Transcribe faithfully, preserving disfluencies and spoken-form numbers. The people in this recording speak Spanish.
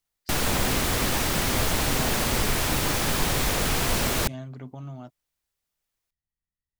El grupo no